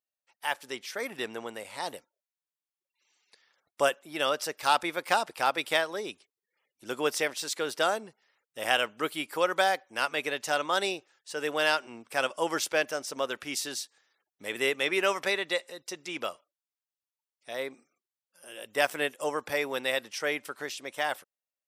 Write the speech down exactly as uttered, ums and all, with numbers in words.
after they traded him than when they had him. But, you know, it's a copy of a copy, copycat league. You look at what San Francisco's done. They had a rookie quarterback, not making a ton of money, so they went out and kind of overspent on some other pieces. Maybe they maybe it overpaid to, De- to Debo. Okay, a definite overpay when they had to trade for Christian McCaffrey.